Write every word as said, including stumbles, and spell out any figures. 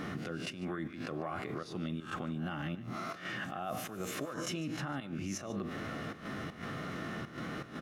thirteen, where he beat The Rock at WrestleMania twenty-nine. Uh, for the fourteenth time, he's held the